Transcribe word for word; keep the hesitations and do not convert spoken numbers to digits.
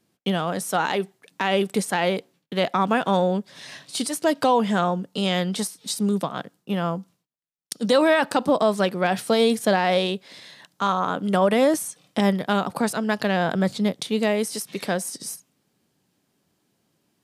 you know, and so I I decided that on my own to just let go of him and just just move on. You know, there were a couple of like red flags that I um, noticed, and uh, of course I'm not gonna mention it to you guys just because. Just,